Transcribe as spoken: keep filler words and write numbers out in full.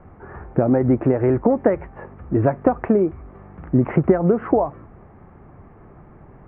permet d'éclairer le contexte, les acteurs clés, les critères de choix.